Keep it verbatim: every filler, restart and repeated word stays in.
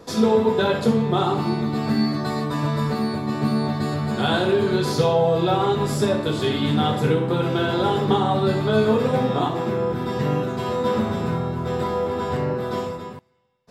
Slå där tomma när U S A-land sätter sina trupper mellan Malmö och Roma.